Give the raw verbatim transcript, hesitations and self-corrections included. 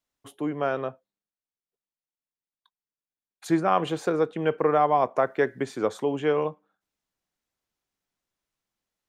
spoustu jmen. Přiznám, že se zatím neprodává tak, jak by si zasloužil.